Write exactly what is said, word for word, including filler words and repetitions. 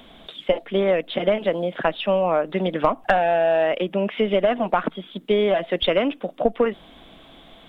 qui s'appelait Challenge Administration deux mille vingt. Euh, et donc ces élèves ont participé à ce challenge pour proposer